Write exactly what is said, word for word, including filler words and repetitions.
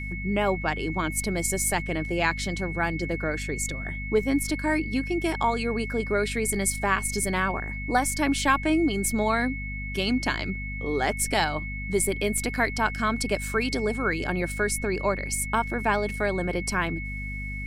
Nobody wants to miss a second of the action to run to the grocery store. With Instacart, you can get all your weekly groceries in as fast as an hour. Less time shopping means more game time. Let's go. Visit instacart dot com to get free delivery on your first three orders. Offer valid for a limited time.